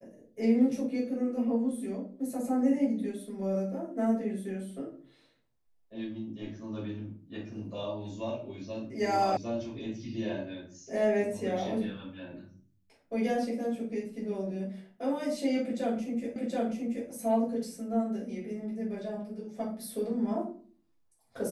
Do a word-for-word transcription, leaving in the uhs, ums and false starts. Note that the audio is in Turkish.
Evimin çok yakınında havuz yok. Mesela sen nereye gidiyorsun bu arada? Nerede yüzüyorsun? Evimin yakınında benim yakın daha havuz var. O yüzden o da Ya bizden çok etkili yani, evet. Bu evet konuda bir ya. O, şey diyemem yani. o gerçekten çok etkili oluyor. Ama şey yapacağım çünkü yapacağım çünkü sağlık açısından da iyi. Benim bir de bacağımda da ufak bir sorun var.